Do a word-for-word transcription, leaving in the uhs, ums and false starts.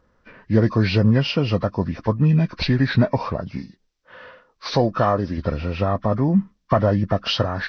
jelikož země se za takových podmínek příliš neochladí. Fouká-li vítr ze západu, padají pak srážky